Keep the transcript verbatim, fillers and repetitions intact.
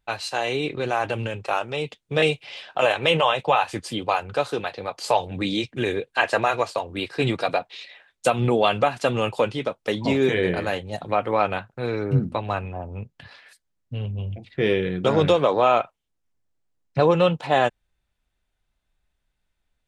อ่ะใช้เวลาดำเนินการไม่ไม่อะไรอะไม่น้อยกว่าสิบสี่วันก็คือหมายถึงแบบสองวีคหรืออาจจะมากกว่าสองวีคขึ้นอยู่กับแบบจำนวนป่ะจำนวนคนที่แบบไปโอเคยื่นหรืออะไรเงี้ยวัดว่านะเอออืมประมาณนั้นอืมโอเคได้แล้วคุณต้นแบบว่าแล้วคุณต้นแพลน